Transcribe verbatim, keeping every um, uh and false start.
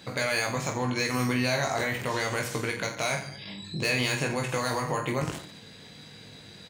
पहला यहाँ पर सपोर्ट देखने को मिल जाएगा। अगर स्टॉक यहाँ पर इसको ब्रेक करता है देन यहाँ से वो स्टॉक यहाँ पर फोर्टी वन